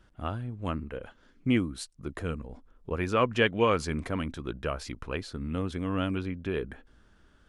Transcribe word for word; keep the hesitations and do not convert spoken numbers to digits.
I wonder, mused the colonel, what his object was in coming to the Darcy place and nosing around as he did.